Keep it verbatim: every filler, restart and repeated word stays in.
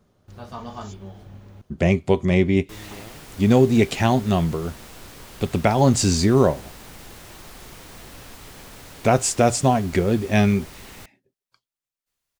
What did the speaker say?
Bank book maybe. You know the account number, but the balance is zero. That's that's not good. And